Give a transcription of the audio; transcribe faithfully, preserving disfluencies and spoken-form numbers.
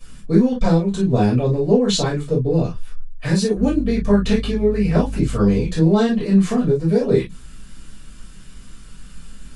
We will paddle to land on the lower side of the bluff, as it wouldn't be particularly healthy for me to land in front of the village.